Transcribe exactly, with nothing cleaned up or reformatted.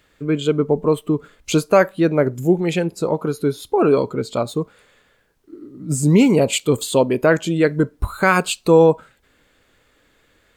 być, żeby po prostu przez tak jednak dwóch miesięcy okres, to jest spory okres czasu, zmieniać to w sobie, tak? Czyli jakby pchać to